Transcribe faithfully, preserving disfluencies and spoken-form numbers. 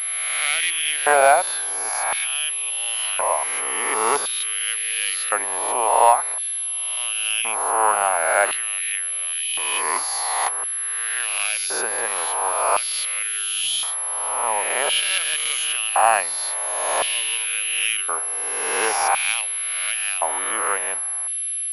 Ready when you hear that?